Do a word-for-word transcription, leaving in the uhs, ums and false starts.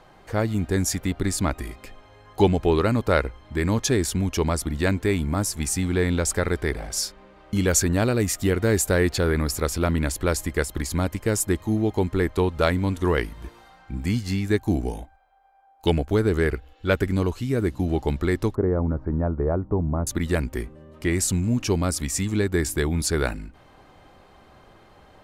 High Intensity Prismatic. Como podrá notar, de noche es mucho más brillante y más visible en las carreteras. Y la señal a la izquierda está hecha de nuestras láminas plásticas prismáticas de cubo completo Diamond Grade, D G de cubo. Como puede ver, la tecnología de cubo completo crea una señal de alto más brillante, que es mucho más visible desde un sedán.